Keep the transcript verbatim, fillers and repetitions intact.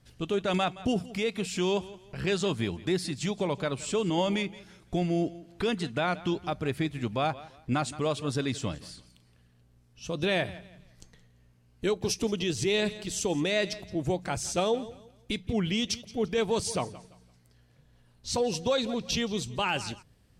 Doutor Itamar, por que que o senhor resolveu, decidiu colocar o seu nome como candidato a prefeito de Ubá nas próximas eleições? Sodré, eu costumo dizer que sou médico por vocação e político por devoção. São os dois motivos básicos